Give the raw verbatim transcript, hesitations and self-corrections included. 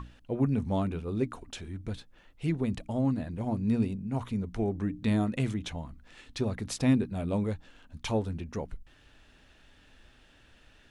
I wouldn't have minded a lick or two, but he went on and on, nearly knocking the poor brute down every time, till I could stand it no longer and told him to drop it.